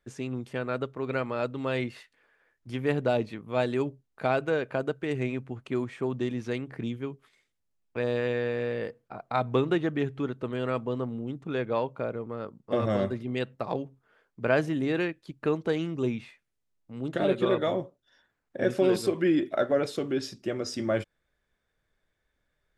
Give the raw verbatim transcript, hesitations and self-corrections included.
assim, não tinha nada programado, mas de verdade, valeu cada, cada perrengue, porque o show deles é incrível. É, a, a banda de abertura também era uma banda muito legal, cara. é Uma, uma banda Aham. de metal brasileira que canta em inglês. Muito Cara, que legal a banda. legal. É, Muito falando legal. sobre, agora sobre esse tema assim mais